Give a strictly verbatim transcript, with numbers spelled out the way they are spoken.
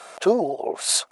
tools.